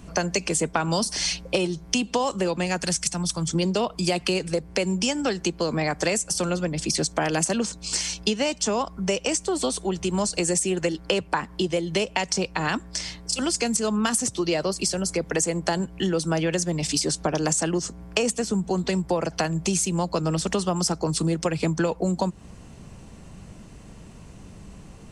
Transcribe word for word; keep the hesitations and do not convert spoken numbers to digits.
importante que sepamos el tipo de omega tres que estamos consumiendo, ya que dependiendo del tipo de omega tres son los beneficios para la salud. Y de hecho, de estos dos últimos, es decir, del E P A y del D H A, son los que han sido más estudiados y son los que presentan los mayores beneficios para la salud. Este es un punto importantísimo cuando nosotros vamos a consumir, por ejemplo, un